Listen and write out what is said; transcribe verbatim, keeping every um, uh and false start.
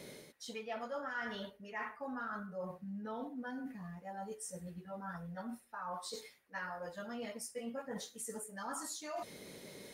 Ci vediamo domani, mi raccomando, non mancare alla lezione de domani, não falte na aula de amanhã, que é super importante. E se você não assistiu,